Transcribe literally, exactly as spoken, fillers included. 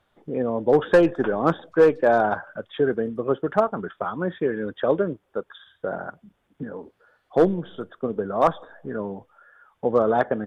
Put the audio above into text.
you know, on both sides, to be honest, Greg. Uh, it should have been, because we're talking about families here, you know, children that's, uh, you know, homes that's going to be lost, you know, over a lack of